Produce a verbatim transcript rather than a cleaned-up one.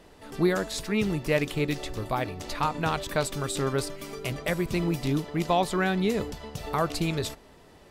We are extremely dedicated to providing top-notch customer service, and everything we do revolves around you. Our team is